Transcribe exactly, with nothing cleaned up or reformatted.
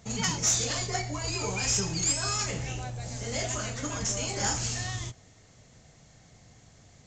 You gotta stand up where you are so we can honor you. And then, come on, stand up.